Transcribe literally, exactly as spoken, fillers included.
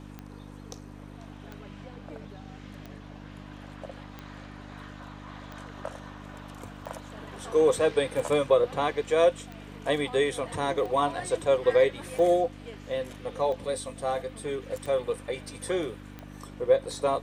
Scores have been confirmed by the target judge. Amy Dees on target one has a total of eighty-four, and Nicole Pless on target two a total of eighty-two. We're about to start